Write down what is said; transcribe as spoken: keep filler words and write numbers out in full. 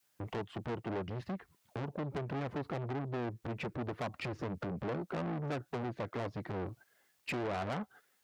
tot suportul logistic. Oricum, pentru ei a fost cam greu de priceput de fapt ce se întâmplă, cam exact povestea clasică ce e aia.